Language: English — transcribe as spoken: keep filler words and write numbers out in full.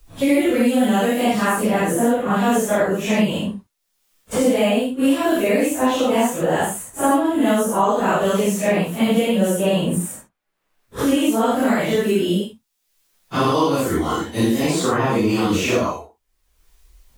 Here to bring you another fantastic episode on how to start with training. Today, we have a very special guest with us, someone who knows all about building strength and getting those gains. Please welcome our interviewee. Hello everyone, and thanks for having me on the show.